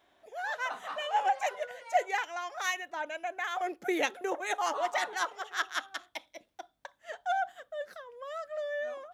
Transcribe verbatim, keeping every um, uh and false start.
แล้วแบบว่าฉันฉันอยากร้องไห้แต่ตอนนั้นหน้ามันเปียกดูไม่ออกว่าฉันร้องไห้ขำมากเลย